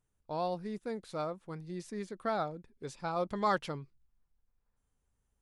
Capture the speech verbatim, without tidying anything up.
All he thinks of when he sees a crowd is how to march 'em.